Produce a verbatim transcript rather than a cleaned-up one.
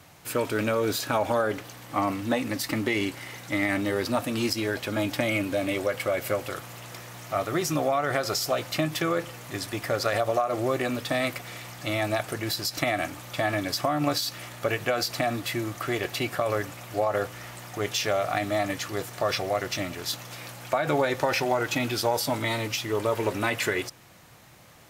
Filter knows how hard um, maintenance can be, and there is nothing easier to maintain than a wet-dry filter. Uh, the reason the water has a slight tint to it is because I have a lot of wood in the tank, and that produces tannin. Tannin is harmless, but it does tend to create a tea-colored water, which uh, I manage with partial water changes. By the way, partial water changes also manage your level of nitrates.